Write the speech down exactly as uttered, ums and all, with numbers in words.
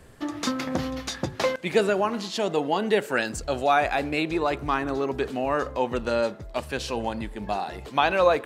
Because I wanted to show the one difference of why I maybe like mine a little bit more over the official one you can buy. Mine are like